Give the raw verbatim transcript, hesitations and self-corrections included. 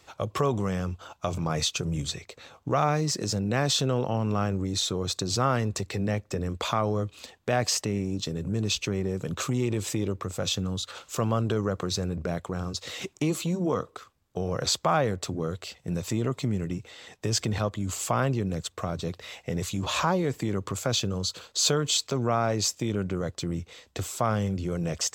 a program of Maestro Music. Rise is a national online resource designed to connect and empower backstage and administrative and creative theater professionals from underrepresented backgrounds. If you work or aspire to work in the theater community, this can help you find your next project. And if you hire theater professionals, search the Rise Theater Directory to find your next